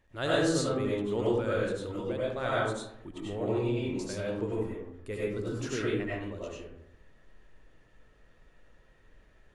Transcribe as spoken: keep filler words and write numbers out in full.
Now the sun beams on the birds and the red clouds, which morning and evening sailed above him, gave the little tree any pleasure.